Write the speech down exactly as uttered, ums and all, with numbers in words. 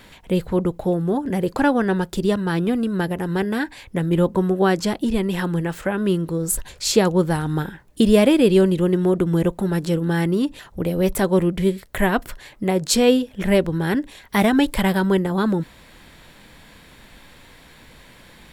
Rĩ kũndũ kũmũ na rĩkoragwo na makĩria ma nyoni magana mana na mĩrongo mũgwanja iria nĩ hamwe na flamingos cia gũthama. Iria rĩrĩ rĩonirwo nĩ mũndũ mwerũ kuma Jerumani ũrĩa wetagwo Ludwig Krapf na J. Rebmann arĩa maikaraga mwena wa